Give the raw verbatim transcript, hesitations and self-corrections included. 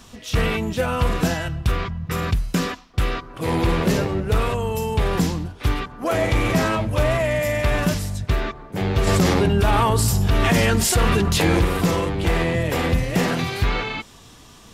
Change on that. Hold it alone. Way out west. Something lost and something to forget.